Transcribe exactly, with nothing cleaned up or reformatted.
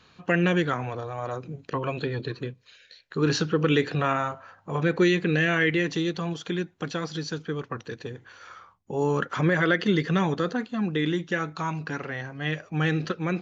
पढ़ना भी काम होता था हमारा। प्रॉब्लम तो ये होती थी क्योंकि रिसर्च पेपर लिखना, अब हमें कोई एक नया आइडिया चाहिए तो हम उसके लिए पचास रिसर्च पेपर पढ़ते थे। और हमें हालांकि लिखना होता था कि हम डेली क्या काम कर रहे हैं, हमें मंथ मंथ